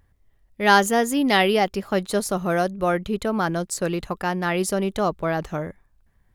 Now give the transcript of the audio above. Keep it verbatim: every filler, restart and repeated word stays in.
ৰাজাজী নাৰী আতিশয্য চহৰত বৰ্ধিত মানত চলি থকা নাৰীজনিত অপৰাধৰ